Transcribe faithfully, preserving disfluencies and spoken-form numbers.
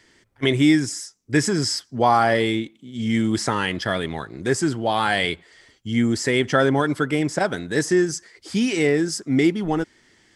I mean, he's this is why you sign Charlie Morton. This is why you save Charlie Morton for game seven. This is he is maybe one of